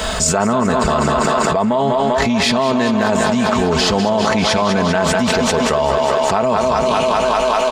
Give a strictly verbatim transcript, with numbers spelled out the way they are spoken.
زنانتان و ما خیشان نزدیک و شما خیشان نزدیک خود را فرا خواهید.